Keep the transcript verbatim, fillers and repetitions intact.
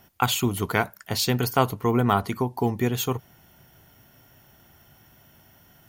A Suzuka è sempre stato problematico compiere sorpassi.